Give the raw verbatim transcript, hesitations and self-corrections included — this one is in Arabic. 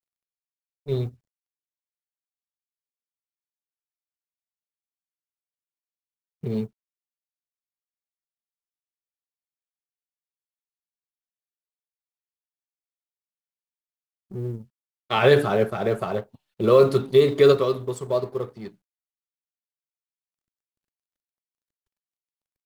إمم. إمم. إمم. عارفها، عارفها، عارفها، عارفها. اللي هو أنتم اتنين كده تقعدوا تباصوا لبعض الكورة كتير.